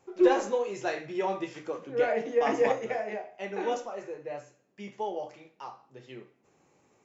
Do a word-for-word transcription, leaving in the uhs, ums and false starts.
just know it's like beyond difficult to get right, yeah, past yeah, one. Yeah, yeah. And the worst part is that there's people walking up the hill.